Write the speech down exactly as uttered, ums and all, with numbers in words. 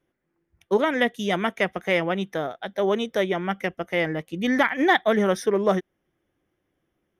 orang lelaki yang makan pakaian wanita atau wanita yang makan pakaian lelaki dilaknat oleh Rasulullah